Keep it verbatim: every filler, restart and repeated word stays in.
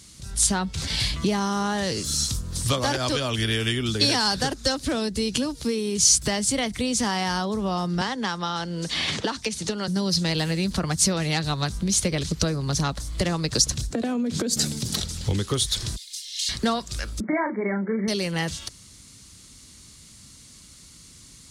ja väga Tartu, hea pealkiri oli küll tegelikult. Jaa, Tartu Offroadi klubist Siret Kriisa ja Urvo Männamaa on lahkesti tulnud nõus meile nüüd informatsiooni jagama, et mis tegelikult toimuma saab. Tere hommikust! Tere hommikust! Hommikust! No, pealkiri on küll selline, et